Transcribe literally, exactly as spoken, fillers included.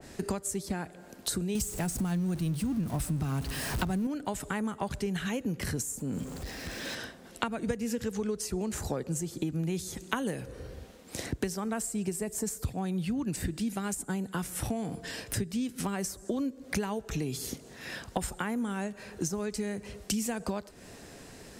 Gott sich ja zunächst erstmal nur den Juden offenbart, aber nun auf einmal auch den Heidenchristen. Aber über diese Revolution freuten sich eben nicht alle. Besonders die gesetzestreuen Juden, für die war es ein Affront, für die war es unglaublich. Auf einmal sollte dieser Gott